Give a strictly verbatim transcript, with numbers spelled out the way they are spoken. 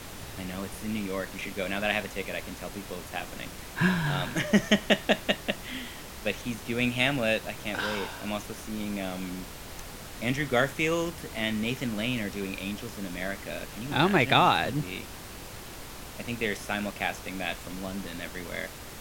I know it's in New York. You should go. Now that I have a ticket, I can tell people it's happening. Um, but he's doing Hamlet. I can't wait. I'm also seeing um, Andrew Garfield and Nathan Lane are doing Angels in America. Can you imagine? Oh my God. I think they're simulcasting that from London everywhere.